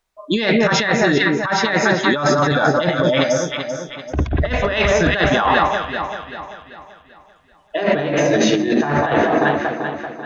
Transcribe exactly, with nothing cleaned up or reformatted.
因为它现在是它现在是主要是这个 F X，F X 代表 F X 其实它代表